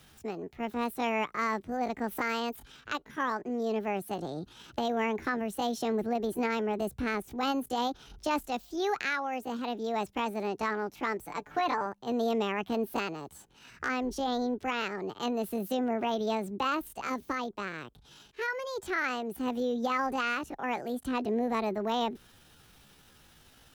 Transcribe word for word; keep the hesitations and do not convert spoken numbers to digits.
professor of political science at Carleton University. They were in conversation with Libby Znaimer this past Wednesday, just a few hours ahead of U S President Donald Trump's acquittal in the American Senate. I'm Jane Brown, and this is Zoomer Radio's Best of Fight Back. How many times have you yelled at, or at least had to move out of the way of